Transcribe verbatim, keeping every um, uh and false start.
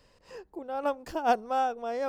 กูน่ารำคาญมากไหม